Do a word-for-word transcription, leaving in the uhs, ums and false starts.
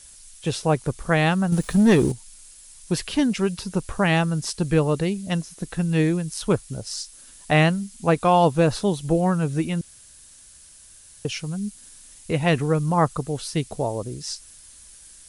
just like the pram and the canoe, was kindred to the pram in stability and to the canoe in swiftness, and, like all vessels born of the Indian fishermen, it had remarkable sea qualities.